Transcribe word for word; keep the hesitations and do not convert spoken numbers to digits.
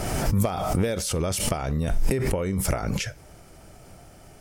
va verso la Spagna e poi in Francia.